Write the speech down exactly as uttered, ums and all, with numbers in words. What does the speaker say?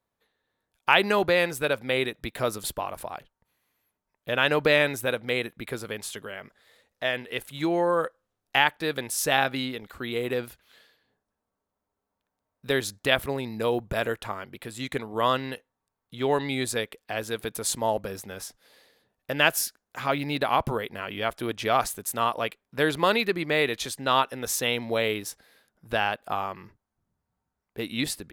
I know bands that have made it because of Spotify. And I know bands that have made it because of Instagram. And if you're active and savvy and creative, there's definitely no better time because you can run your music as if it's a small business. And that's how you need to operate now. You have to adjust. It's not like there's money to be made. It's just not in the same ways that um, it used to be.